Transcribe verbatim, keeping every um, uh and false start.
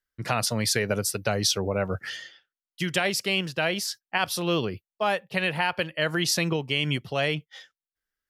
and constantly say that it's the dice or whatever. Do dice games dice? Absolutely. But can it happen every single game you play?